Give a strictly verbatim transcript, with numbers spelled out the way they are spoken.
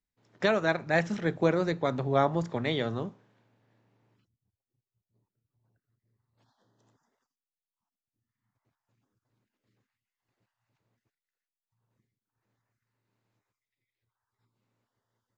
Claro, dar, dar estos recuerdos de cuando jugábamos con ellos, ¿no?